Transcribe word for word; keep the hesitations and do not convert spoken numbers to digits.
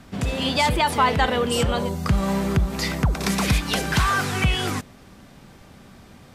Y ya hacía falta reunirnos.